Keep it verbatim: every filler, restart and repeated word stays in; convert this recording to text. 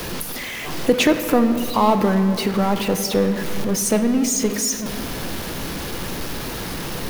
The trip from Auburn to Rochester was seventy-six